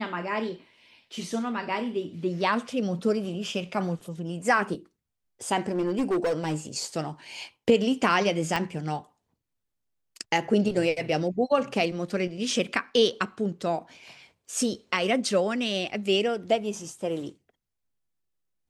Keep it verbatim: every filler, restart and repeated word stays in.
magari ci sono magari dei- degli altri motori di ricerca molto utilizzati, sempre meno di Google, ma esistono. Per l'Italia, ad esempio, no. Eh, quindi noi abbiamo Google che è il motore di ricerca e appunto sì, hai ragione, è vero, devi esistere lì.